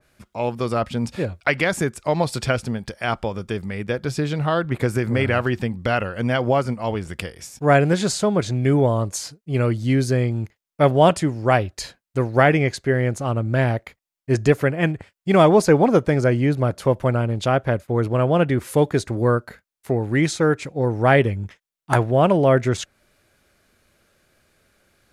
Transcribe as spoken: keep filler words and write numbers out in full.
all of those options. Yeah. I guess it's almost a testament to Apple that they've made that decision hard because they've made right. everything better. And that wasn't always the case. Right. And there's just so much nuance, you know, using, I want to write, the writing experience on a Mac is different. And, you know, I will say one of the things I use my twelve point nine inch iPad for is when I want to do focused work for research or writing, I want a larger screen.